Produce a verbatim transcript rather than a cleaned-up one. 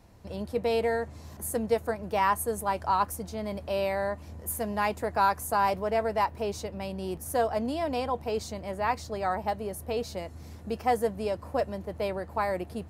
Incubator, some different gases like oxygen and air, some nitric oxide, whatever that patient may need. So a neonatal patient is actually our heaviest patient because of the equipment that they require to keep